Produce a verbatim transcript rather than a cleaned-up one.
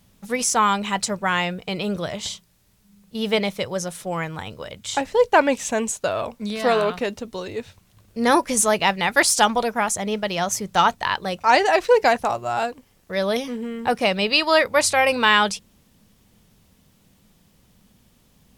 every song had to rhyme in English, even if it was a foreign language. I feel like that makes sense, though, yeah. for a little kid to believe. No, because, like, I've never stumbled across anybody else who thought that. Like, I I feel like I thought that. Really? Mm-hmm. Okay, maybe we're we're starting mild.